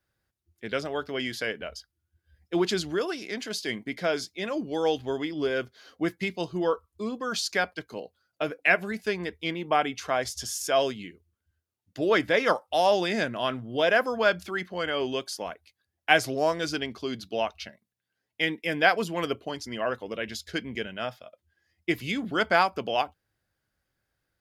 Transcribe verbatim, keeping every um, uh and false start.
It doesn't work the way you say it does. Which is really interesting because in a world where we live with people who are uber skeptical of everything that anybody tries to sell you, boy, they are all in on whatever Web three point oh looks like, as long as it includes blockchain. And, and that was one of the points in the article that I just couldn't get enough of. If you rip out the block,